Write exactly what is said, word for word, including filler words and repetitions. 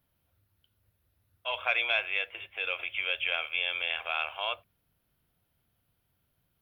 آخرین وضعیت ترافیکی و جوی محورها